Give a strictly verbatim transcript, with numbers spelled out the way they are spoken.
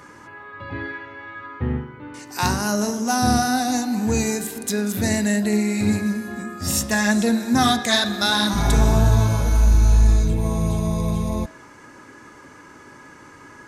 I'll align with divinity, stand and knock at my door.